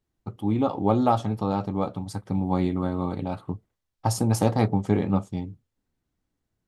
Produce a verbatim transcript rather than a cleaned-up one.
طويلة، ولا عشان انت ضيعت الوقت ومسكت الموبايل و و إلى آخره؟ حاسس إن ساعتها هيكون فرق enough يعني.